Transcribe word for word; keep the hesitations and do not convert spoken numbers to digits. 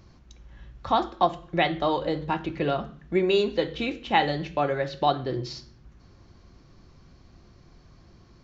cost of rental in particular remains the chief challenge for the respondents